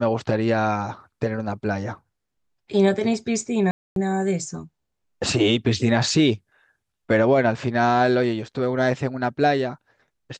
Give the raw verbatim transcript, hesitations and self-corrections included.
me gustaría tener una playa. ¿Y no tenéis piscina ni nada de eso? Sí, piscina sí, pero bueno, al final, oye, yo estuve una vez en una playa,